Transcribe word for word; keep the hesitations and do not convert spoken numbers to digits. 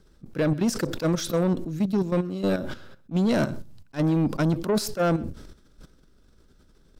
прям близко, потому что он увидел во мне меня, а не, а не просто